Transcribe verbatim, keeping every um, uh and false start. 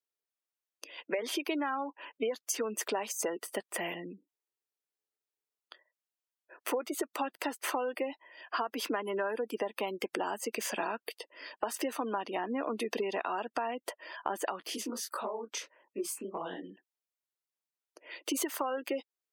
Welche genau, wird sie uns gleich selbst erzählen. Vor dieser Podcast-Folge habe ich meine neurodivergente Blase gefragt, was wir von Marianne und über ihre Arbeit als Autismus-Coach wissen wollen. Diese Folge